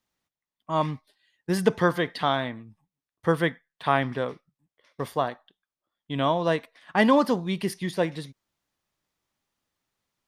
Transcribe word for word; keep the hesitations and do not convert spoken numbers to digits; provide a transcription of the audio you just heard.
Um, this is the perfect time, perfect time to reflect. You know, like I know it's a weak excuse, like just